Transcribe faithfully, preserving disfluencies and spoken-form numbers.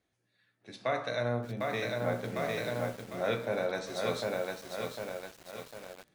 Despite the error being made by the low paralysis was